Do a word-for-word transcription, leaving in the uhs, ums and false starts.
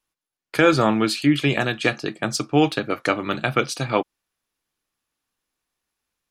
Curzon was hugely energetic and supportive of government efforts to help.